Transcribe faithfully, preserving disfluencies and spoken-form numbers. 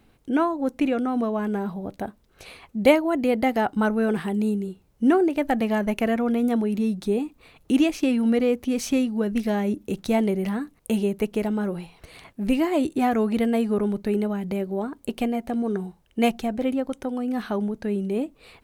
no gũtirĩ ona ũmwe wanahota. Ndegwa ndĩendaga marũe ona hanini, no nĩgetha ndĩgathekererwo nĩ nyamũ iria ingĩ iria ciĩyumĩrĩtie ciaigua thigai ĩkĩanĩrĩra ĩgĩtĩkĩra marũe. Thigai yarũgire na igũrũ mũtwe-inĩ wa ndegwa ĩkenete mũno na ĩkĩambĩrĩria gũtong'oing'a hau mũtwe-inĩ